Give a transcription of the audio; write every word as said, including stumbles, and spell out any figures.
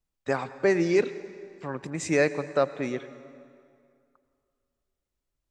Te va a pedir, pero no tienes idea de cuánto te va a pedir.